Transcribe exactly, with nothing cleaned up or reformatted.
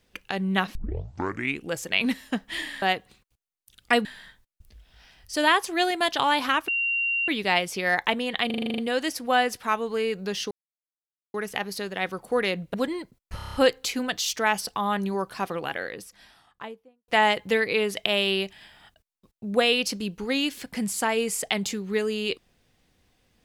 enough listening. But I, so that's really much all I have for you guys here. I mean, I know this was probably the shortest episode that I've recorded, but I wouldn't put too much stress on your cover letters. I think that there is a way to be brief, concise, and to really